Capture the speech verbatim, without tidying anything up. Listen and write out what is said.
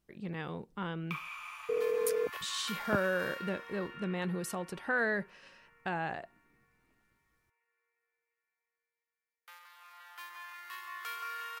you know, um, she, her, the, the, the man who assaulted her, uh,